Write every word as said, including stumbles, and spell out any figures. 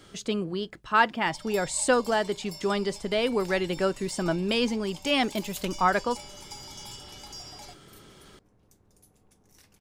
Interesting Week podcast. We are so glad that you've joined us today. We're ready to go through some amazingly damn interesting articles.